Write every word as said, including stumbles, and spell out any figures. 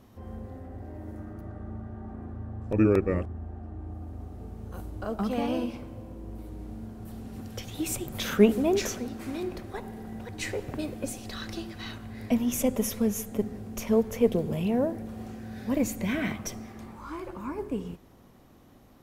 I'll be right back. Uh, okay. okay. Did he say treatment? Treatment? What, what treatment is he talking about? And he said this was the tilted lair? What is that? What are these?